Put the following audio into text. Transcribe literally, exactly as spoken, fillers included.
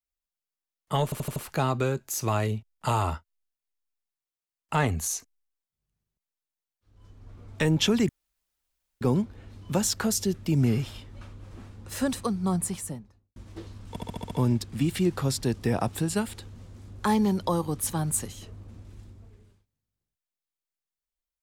Aufgabe zwei a. eins. Entschuldigung, was kostet die Milch? fünfundneunzig Cent. Und wie viel kostet der Apfelsaft? einen Euro zwanzig.